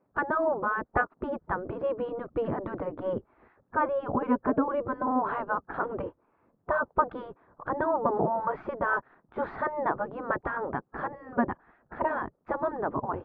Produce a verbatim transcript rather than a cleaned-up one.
ꯑꯅꯧꯕ ꯇꯥꯛꯄꯤ ꯇꯝꯕꯤꯔꯤꯕꯤ ꯅꯨꯄꯤ ꯑꯗꯨꯗꯒꯤ ꯀꯔꯤ ꯑꯣꯏꯔꯛꯀꯗꯧꯔꯤꯕꯅꯣ ꯍꯥꯏꯕ ꯈꯪꯗꯦ꯫ ꯇꯥꯛꯄꯒꯤ ꯑꯅꯧꯕ ꯃꯑꯣꯡ ꯑꯁꯤꯗ ꯆꯨꯁꯟꯅꯕꯒꯤ ꯃꯇꯥꯡꯗ ꯈꯟꯕꯗ ꯈꯔ ꯆꯃꯝꯅꯕ ꯑꯣꯏ꯫